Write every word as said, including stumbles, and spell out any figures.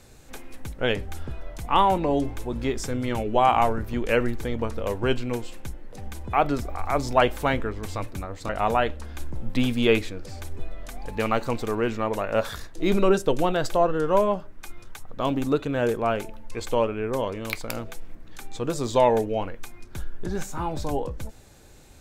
Hey, I don't know what gets in me on why I review everything but the originals. I just I just like flankers or something. Or something. I like deviations. And then when I come to the original, I'm like, ugh. Even though this is the one that started it all, I don't be looking at it like it started it all, you know what I'm saying? So this is Zara Wanted. It just sounds so